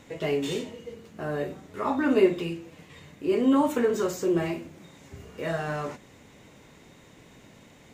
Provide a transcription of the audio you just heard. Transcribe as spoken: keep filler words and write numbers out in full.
Set అయింది. Problem ఏమిటి? ఎన్నో ఫిల్మ్స్ వస్తున్నాయి,